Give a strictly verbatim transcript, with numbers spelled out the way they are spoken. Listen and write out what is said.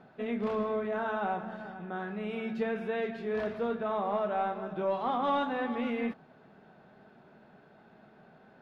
میگویم منی که ذکر تو دارم دعا نمی